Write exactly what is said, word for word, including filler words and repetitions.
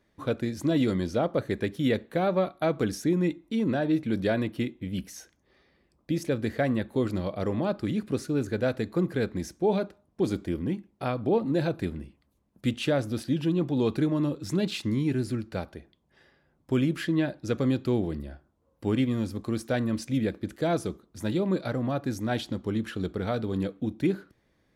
Нюхати знайомі запахи, такі як кава, апельсини і навіть льодяники Вікс. Після вдихання кожного аромату їх просили згадати конкретний спогад, позитивний або негативний. Під час дослідження було отримано значні результати. Поліпшення запам'ятовування. Порівняно з використанням слів як підказок, знайомі аромати значно поліпшили пригадування у тих,